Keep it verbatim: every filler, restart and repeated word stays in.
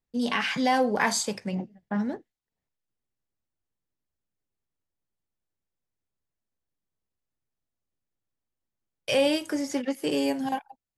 اني احلى واشيك من كده، فاهمه؟ ايه كنت بتلبسي ايه يا نهار؟